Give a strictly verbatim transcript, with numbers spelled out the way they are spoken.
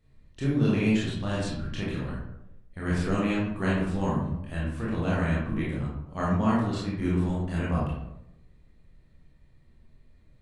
Two liliaceous plants in particular, Erythronium grandiflorum and Fritillaria pudica, are marvelously beautiful and abundant.